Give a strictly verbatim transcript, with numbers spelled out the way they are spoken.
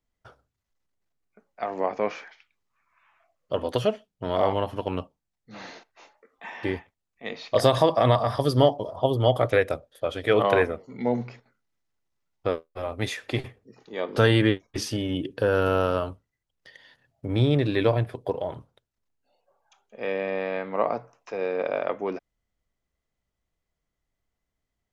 أربعتاشر. أربعتاشر؟ ما أول اه. مرة في الرقم ده. اوكي. ماشي اصلا كمل. حف... انا حافظ موقع حافظ مواقع ثلاثة، فعشان كده قلت اه ثلاثة. ممكن. ماشي اوكي. يلا. طيب يا سيدي، آه... مين اللي لعن في القرآن؟ آه، امرأة آه، أبو لهب.